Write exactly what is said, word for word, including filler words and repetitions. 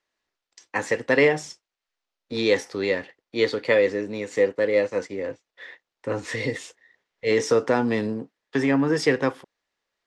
Hacer tareas y estudiar, y eso que a veces ni hacer tareas hacías. Entonces, eso también, pues, digamos, de cierta